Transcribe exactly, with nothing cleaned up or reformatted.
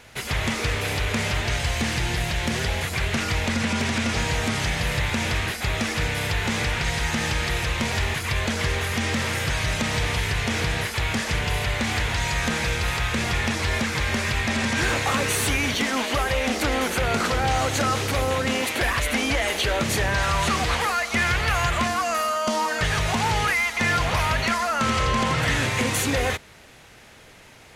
It's never